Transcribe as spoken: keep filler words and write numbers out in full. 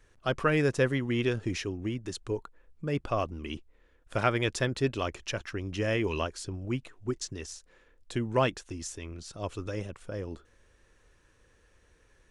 I pray that every reader who shall read this book may pardon me for having attempted, like a chattering jay or like some weak witness, to write these things after they had failed.